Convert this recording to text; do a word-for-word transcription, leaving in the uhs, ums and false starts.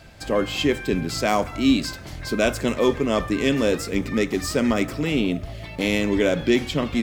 start shifting to southeast. So that's going to open up the inlets and make it semi-clean, and we're going to have big chunky